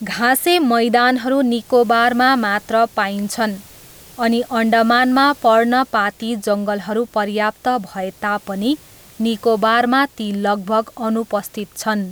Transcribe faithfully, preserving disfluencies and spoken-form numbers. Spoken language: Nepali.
घाँसे मैदानहरू निकोबारमा मात्र पाइन्छन् अनि अन्डमानमा पर्णपाती जङ्गलहरू पर्याप्त भए तापनि निकोबारमा ती लगभग अनुपस्थित छन्।